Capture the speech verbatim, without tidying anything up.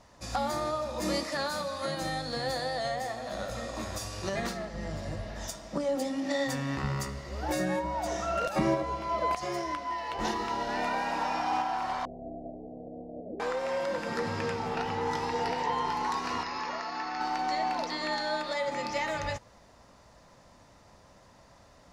Oh, because we're in love, love, we're in love.